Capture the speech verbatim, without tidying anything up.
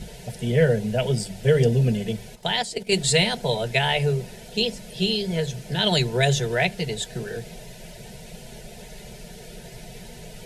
off the air, and that was very illuminating. Classic example, a guy who, he, he has not only resurrected his career,